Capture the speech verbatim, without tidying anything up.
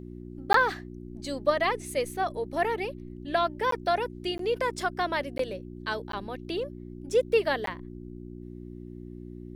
ବାଃ, ଯୁବରାଜ ଶେଷ ଓଭରରେ ଲଗାତର ତିନିଟା ଛକା ମାରିଦେଲେ ଆଉ ଆମ ଟିମ୍ ଜିତିଗଲା ।